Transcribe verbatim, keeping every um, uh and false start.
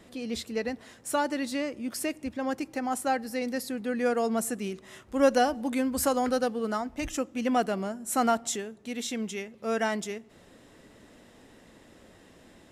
ilişkilerin sadece yüksek diplomatik temaslar düzeyinde sürdürülüyor olması değil. Burada bugün bu salonda da bulunan pek çok bilim adamı, sanatçı, girişimci, öğrenci,